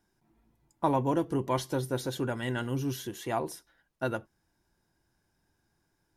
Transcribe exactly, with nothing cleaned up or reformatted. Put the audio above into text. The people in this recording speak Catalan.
Elabora propostes d'assessorament en usos socials, adaptades